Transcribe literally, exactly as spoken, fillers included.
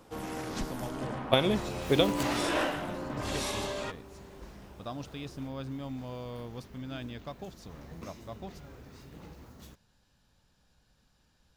Finally? We done? Потому что если мы возьмем э, воспоминания Каковцева, граф Каковцев,